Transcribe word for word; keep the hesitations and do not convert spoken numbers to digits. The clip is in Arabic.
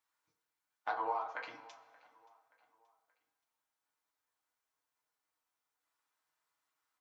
حابب اعرف اكيد.